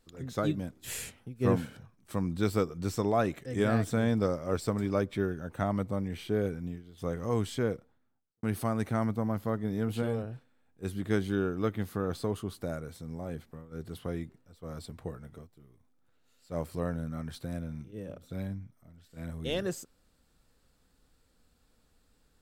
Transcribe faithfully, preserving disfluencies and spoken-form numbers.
the excitement you, you from from just a just a like. Exactly. You know what I'm saying? The, or somebody liked your or comment on your shit, and you're just like, oh shit, somebody finally comment on my fucking. You know what I'm sure. saying? It's because you're looking for a social status in life, bro. That's why you, that's why it's important to go through self learning and understanding. Yeah, you know what I'm saying understanding who. And you it's.